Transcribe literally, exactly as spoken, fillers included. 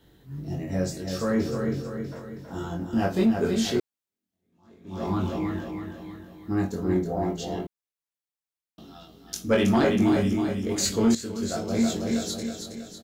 and it has the trailer. Um, and I think the shit on there. I'm gonna have to rewatch it. But it might be exclusive to that Laserdisc.